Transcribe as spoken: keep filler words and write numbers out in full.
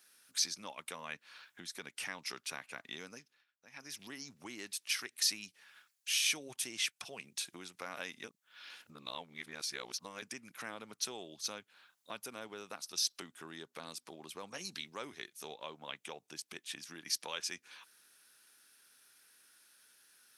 because he's not a guy who's going to counter-attack at you. And they, they had this really weird, tricksy, shortish point who was about eight years. And then I'm giving you the was I didn't crowd him at all. So I don't know whether that's the spookery of Bazball as well. Maybe Rohit thought, oh my God, this pitch is really spicy.